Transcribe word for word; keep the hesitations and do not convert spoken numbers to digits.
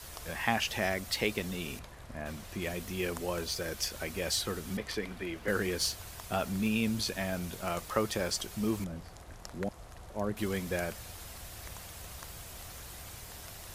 uh, hashtag take a knee. And the idea was that, I guess, sort of mixing the various uh, memes and uh, protest movements, one arguing that